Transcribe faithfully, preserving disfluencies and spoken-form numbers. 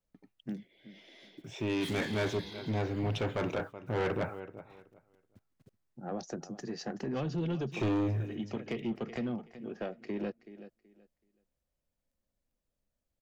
Sí, me, me hace, me hace mucha falta, la verdad. Ah, bastante interesante. No, eso de los deportes. Sí. ¿Y por qué, y por qué no? O sea, que la, que la